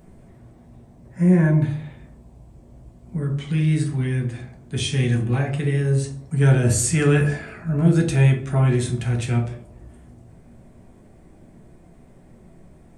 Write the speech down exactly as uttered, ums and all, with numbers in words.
And we're pleased with the shade of black it is. We gotta seal it, remove the tape, probably do some touch up.